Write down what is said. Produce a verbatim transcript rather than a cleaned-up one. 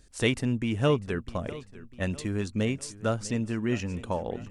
Satan beheld their plight, and to his mates thus in derision called,